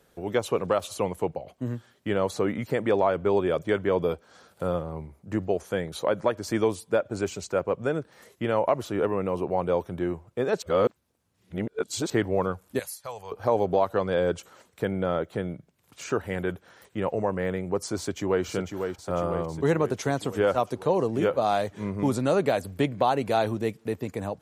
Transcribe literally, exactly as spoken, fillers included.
Well, guess what? Nebraska's throwing the football. Mm-hmm. You know, so you can't be a liability out there. You got to be able to um, do both things. So I'd like to see those that position step up. Then, you know, obviously everyone knows what Wan'Dale can do, and that's good. It's just Cade Warner. Yes, hell of a hell of a blocker on the edge. Can uh, can sure-handed. You know, Omar Manning, what's his situation? situation, situation um, We're hearing about the transfer from yeah. South Dakota, Levi, yeah. mm-hmm. who is another guy, a big body guy who they, they think can help